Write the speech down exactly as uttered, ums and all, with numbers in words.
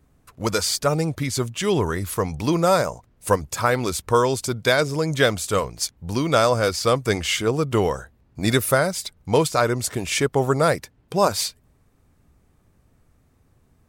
with a stunning piece of jewelry from Blue Nile. From timeless pearls to dazzling gemstones, Blue Nile has something she'll adore. Need it fast? Most items can ship overnight. Plus,